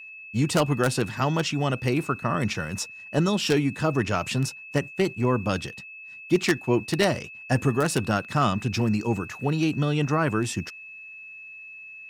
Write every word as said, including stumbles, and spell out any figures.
You tell Progressive how much you want to pay for car insurance, and they'll show you coverage options that fit your budget. Get your quote today at Progressive dot com to join the over twenty-eight million drivers who